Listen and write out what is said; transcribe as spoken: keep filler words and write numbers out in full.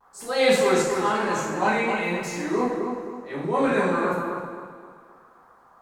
Slaves were as common as running into a woman in the river.